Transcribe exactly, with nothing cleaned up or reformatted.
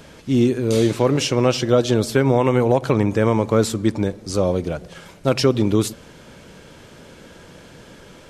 i informišemo naše građane o svemu onome, o lokalnim temama koje su bitne za ovaj grad. Znači od industrije,